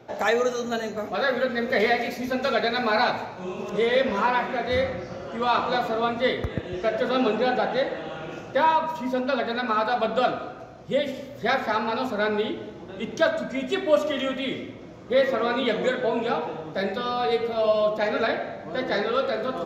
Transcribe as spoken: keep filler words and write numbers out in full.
काय विरोध होता नेमका? माझा विरोध नेमका हे आहे की श्री संत गजानन महाराज हे महाराष्ट्राचे किंवा आपल्या सर्वांचे प्रत्यक्ष मंदिरात जाते, त्या श्री संत गजानन महाराजाबद्दल हे ह्या श्याममानव सरांनी इतक्या चुकीची पोस्ट केली होती, हे सर्वांनी योग्य पाहून घ्या. त्यांचं एक चॅनल आहे, त्या चॅनलवर त्यांचं